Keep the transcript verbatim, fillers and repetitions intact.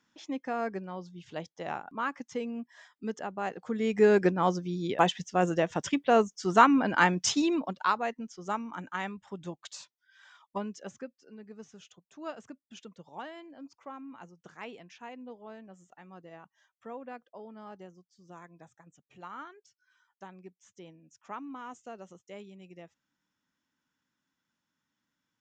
Techniker, genauso wie vielleicht der Marketing-Mitarbeit Kollege, genauso wie beispielsweise der Vertriebler zusammen in einem Team und arbeiten zusammen an einem Produkt. Und es gibt eine gewisse Struktur. Es gibt bestimmte Rollen im Scrum, also drei entscheidende Rollen. Das ist einmal der Product Owner, der sozusagen das Ganze plant. Dann gibt es den Scrum Master, das ist derjenige, der